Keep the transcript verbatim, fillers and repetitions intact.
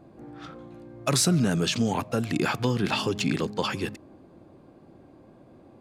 أرسلنا مجموعة لإحضار الحاج إلى الضاحية،